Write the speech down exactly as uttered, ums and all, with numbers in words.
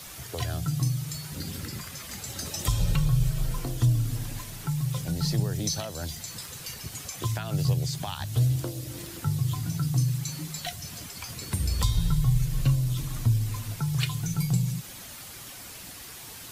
Slow down. And you see where he's hovering. He found his little spot.